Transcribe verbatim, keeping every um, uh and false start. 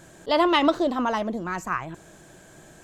แล้วทำไมเมื่อคืนทำอะไรมันถึงมาสายคะ